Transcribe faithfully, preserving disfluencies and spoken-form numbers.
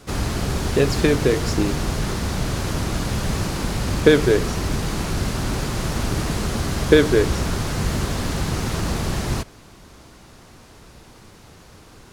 Jetzt Philpixen. Philpix. Philpix.